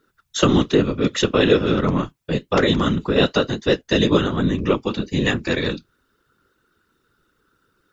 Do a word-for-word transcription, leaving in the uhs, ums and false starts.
Samuti ei pea pükse palju hõõruma, vaid parim on, kui jätad need vette ligunema ning loputad hiljem kergelt.